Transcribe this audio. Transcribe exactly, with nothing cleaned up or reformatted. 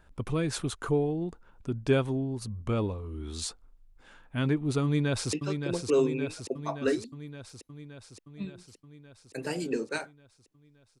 The place was called the Devil's Bellows, and it was only necessary, necessary, necessary, necessary, necessary, necessary, necessary, necessary, necessary. Anh thấy gì được á?